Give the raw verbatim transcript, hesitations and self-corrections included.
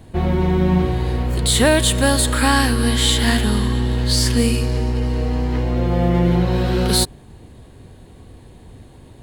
The church bells cry where shadows sleep.